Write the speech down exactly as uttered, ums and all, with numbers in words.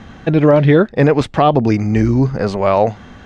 Ended around here? And it was probably new as well.